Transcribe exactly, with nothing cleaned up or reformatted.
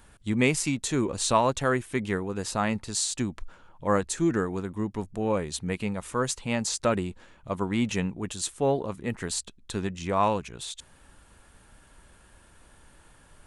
You may see, too, a solitary figure with a scientist's stoop, or a tutor with a group of boys making a first-hand study of a region which is full of interest to the geologist.